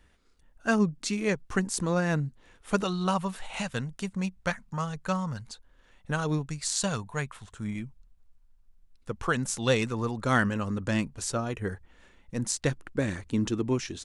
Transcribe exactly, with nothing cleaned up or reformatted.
"Oh dear, Prince Milan, for the love of heaven, give me back my garment, and I will be so grateful to you." The prince laid the little garment on the bank beside her, and stepped back into the bushes.